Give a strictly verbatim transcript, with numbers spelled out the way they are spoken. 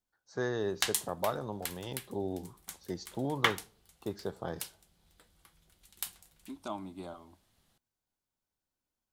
Você, você trabalha no momento? Ou você estuda? O que que você faz? Então, Miguel,